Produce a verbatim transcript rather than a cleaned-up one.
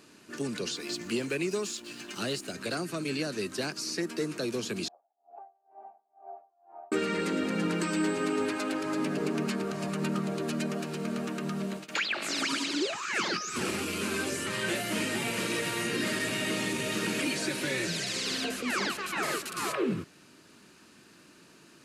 punto seis. Bienvenidos a esta gran familia de ya setenta y dos emisoras.